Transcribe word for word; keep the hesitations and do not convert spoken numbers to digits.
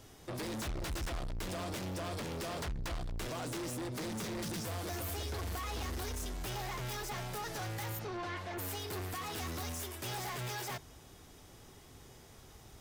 Fazer serpentinha de joga. Dancei no baile a noite inteira, eu já tô toda suada. Dancei no baile a noite inteira, eu já